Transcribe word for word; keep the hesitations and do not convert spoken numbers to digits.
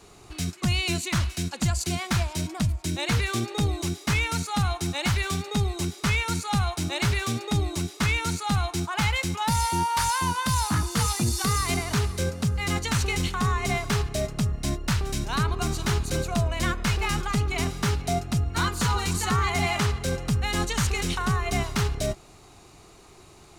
Please you, I just can't get enough. And if you move real slow, and if you move real slow, and if you move real slow, I let it flow. I'm so excited, and I just can't hide it. I'm about to lose control, and I think I like it. I'm so excited, and I just can't hide it.